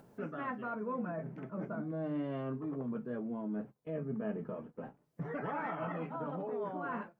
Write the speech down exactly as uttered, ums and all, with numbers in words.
Smash Bobby Womack. Oh, sorry. Man, we went with that woman. Everybody called it clap. Wow. I mean, the whole clap.